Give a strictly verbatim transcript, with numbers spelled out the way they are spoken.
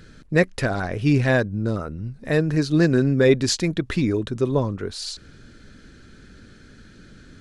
Necktie he had none, and his linen made distinct appeal to the laundress.